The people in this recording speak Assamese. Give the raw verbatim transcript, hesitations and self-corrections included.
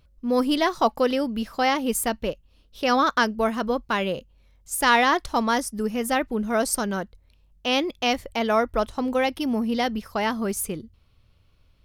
মহিলাসকলেও বিষয়া হিচাপে সেৱা আগবঢ়াব পাৰে ছাৰা থমাছ দুহেজাৰ পোন্ধৰ চনত এন এফ এলৰ প্ৰথমগৰাকী মহিলা বিষয়া হৈছিল।